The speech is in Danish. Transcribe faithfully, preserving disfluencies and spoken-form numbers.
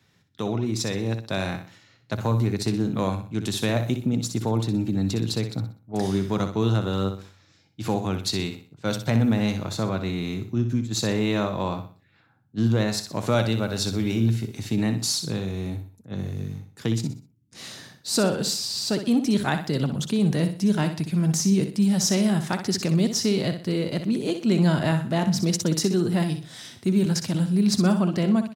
dårlige sager, der, der påvirker tilliden, og jo desværre ikke mindst i forhold til den finansielle sektor, hvor, vi, hvor der både har været i forhold til først Panama, og så var det udbyttesager og hvidvask, og før det var det selvfølgelig hele finanskrisen. Øh, øh, så, så indirekte, eller måske endda direkte, kan man sige, at de her sager faktisk er med til, at, at vi ikke længere er verdensmestre i tillid her i det, vi ellers kalder lille smørhul Danmark.